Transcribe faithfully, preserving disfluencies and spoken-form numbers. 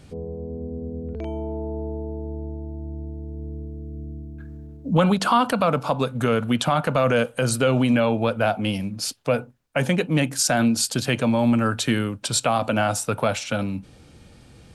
When we talk about a public good, we talk about it as though we know what that means. But I think it makes sense to take a moment or two to stop and ask the question,